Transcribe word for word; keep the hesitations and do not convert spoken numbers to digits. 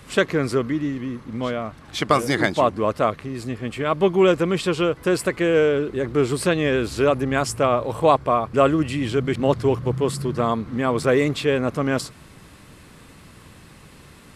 przekręt zrobili i moja się pan zniechęcił. Upadła, tak, i zniechęciłem. A w ogóle to myślę, że to jest takie jakby rzucenie z Rady Miasta ochłapa dla ludzi, żeby motłoch po prostu tam miał zajęcie, natomiast